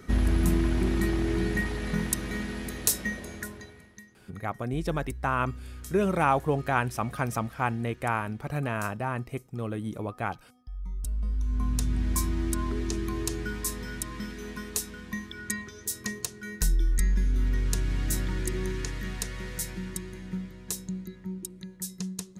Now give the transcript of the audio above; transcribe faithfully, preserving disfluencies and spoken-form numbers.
ครับวันนี้จะมาติดตามเรื่องราวโครงการสำคัญสำคัญในการพัฒนาด้านเทคโนโลยีอวกาศ